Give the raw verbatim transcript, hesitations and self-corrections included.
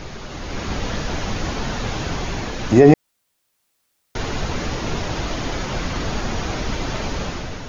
Я не